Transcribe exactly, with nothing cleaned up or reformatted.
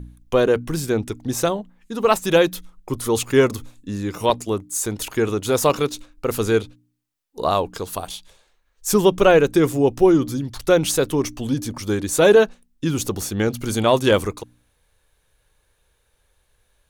para Presidente da Comissão e do braço direito, cotovelo esquerdo e rótula de centro-esquerda de José Sócrates para fazer lá o que ele faz. Silva Pereira teve o apoio de importantes setores políticos da Ericeira e do estabelecimento prisional de Évora.